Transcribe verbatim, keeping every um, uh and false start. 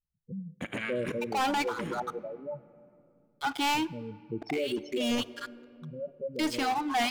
Con đây. Ok. Thì trưa chiều hôm đấy